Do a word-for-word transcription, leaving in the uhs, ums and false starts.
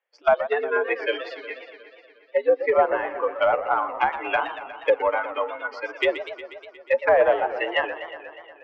La leyenda dice lo siguiente: ellos iban a encontrar a un águila devorando una serpiente. Esa era la señal.